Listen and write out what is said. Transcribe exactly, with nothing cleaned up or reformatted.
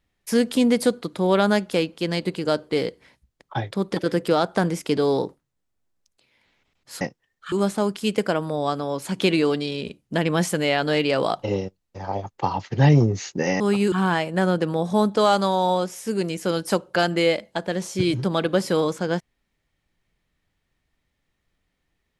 通勤でちょっと通らなきゃいけない時があって、はい。通ってた時はあったんですけど、そね噂を聞いてからもう、あの、避けるようになりましたね、あのエリアは。えー、いや、やっぱ危ないんですね。そういう、はい。なので、もう本当は、あの、すぐにその直感で新しい泊まる場所を探